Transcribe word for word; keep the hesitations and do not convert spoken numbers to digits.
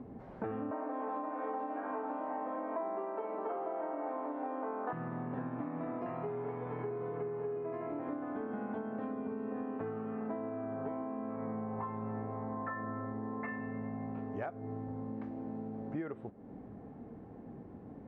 Yep, beautiful.